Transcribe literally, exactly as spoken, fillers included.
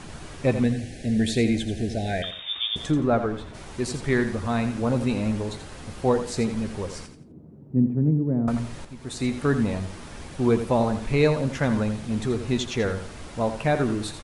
Edmund and Mercedes with his eye. The two lovers disappeared behind one of the angles of Fort Saint Nicholas. Then turning around, he perceived Ferdinand, who had fallen pale and trembling into his chair, while Caderousse